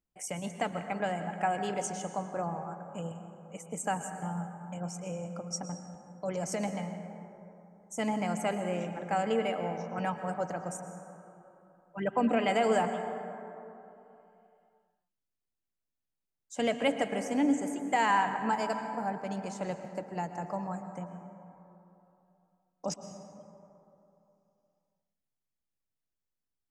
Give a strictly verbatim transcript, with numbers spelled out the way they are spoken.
accionista, por ejemplo, de Mercado Libre, si yo compro eh, esas no, eh, ¿cómo se llaman? obligaciones, acciones negociables de Mercado Libre o, o no, o es otra cosa. O lo compro la deuda. Yo le presto, pero si no necesita Galperín que yo le preste plata, ¿cómo este? O